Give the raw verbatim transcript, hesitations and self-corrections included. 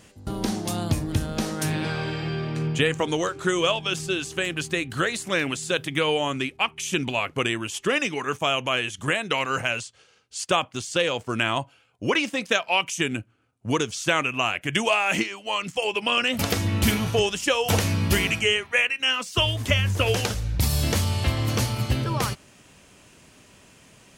Jay from the work crew, Elvis's famed estate Graceland was set to go on the auction block, but a restraining order filed by his granddaughter has stopped the sale for now. What do you think that auction would have sounded like? Do I hear one for the money, two for the show, three to get ready now, sold, cat sold.